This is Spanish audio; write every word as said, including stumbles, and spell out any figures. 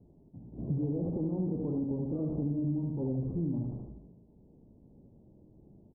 Llevó este nombre por encontrarse en un monte de encinas.